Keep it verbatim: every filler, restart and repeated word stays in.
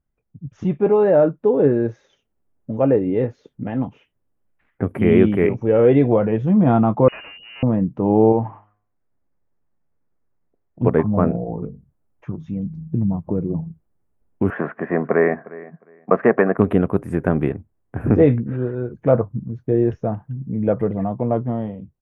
Sí, pero de alto es, póngale diez menos. Ok, ok. Y yo fui a averiguar eso y me dan a cobrar en un momento uy, Por ahí cuando... como ochocientos, no me acuerdo. Uf, es que siempre... Más que depende con quién lo cotice también. Sí, eh, claro, es que ahí está. Y la persona con la que me,